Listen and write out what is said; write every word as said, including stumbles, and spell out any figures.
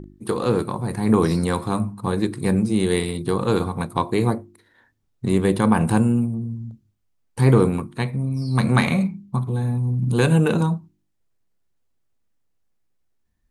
Chỗ ở có phải thay đổi nhiều không? Có dự kiến gì về chỗ ở hoặc là có kế hoạch gì về cho bản thân thay đổi một cách mạnh mẽ hoặc là lớn hơn nữa không?